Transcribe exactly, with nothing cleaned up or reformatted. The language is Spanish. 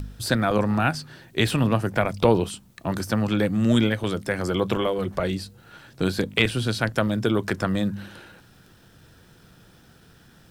senador más, eso nos va a afectar a todos, aunque estemos le- muy lejos de Texas, del otro lado del país. Entonces, eso es exactamente lo que también